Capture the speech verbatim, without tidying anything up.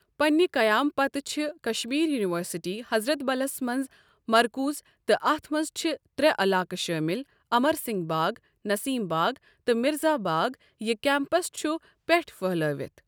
پننہِ قیام پتہٕ چھِ کشمیر یونیورسٹی حضرت بلس منٛز مرکوٗز تہٕ اتھ منٛز چھِ ترٛےٚ علاقہٕ شٲمِل امر سنگھ باغ، نسیم باغ تہٕ مرزا باغ یہِ کیمپس چھُ پٮ۪ٹھٕ پھہلٲوتھ۔